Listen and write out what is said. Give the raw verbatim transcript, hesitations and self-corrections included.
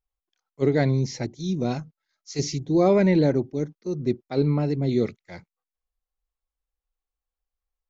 Organizativa se situaba en el aeropuerto de Palma de Mallorca.